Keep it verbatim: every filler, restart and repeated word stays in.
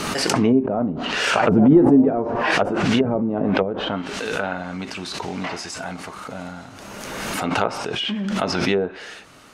Nee, gar nicht. Also wir sind ja auch, also wir haben ja in Deutschland äh, mit Rusconi, das ist einfach äh, fantastisch. Mhm. Also wir